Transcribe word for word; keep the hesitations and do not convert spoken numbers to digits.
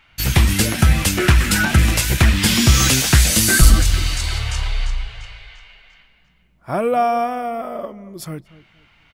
알람 설정.